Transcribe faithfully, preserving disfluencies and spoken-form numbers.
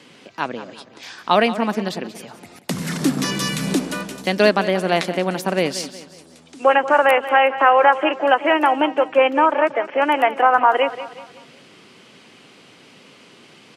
a priori. Ahora información de servicio. Centro de pantallas de la D G T, buenas tardes. Buenas tardes. A esta hora, circulación en aumento, que no retención en la entrada a Madrid.